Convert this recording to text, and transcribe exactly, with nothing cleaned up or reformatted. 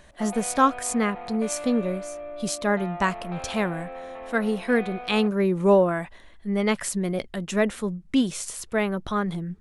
As the stalk snapped in his fingers, he started back in terror, for he heard an angry roar, and the next minute a dreadful beast sprang upon him.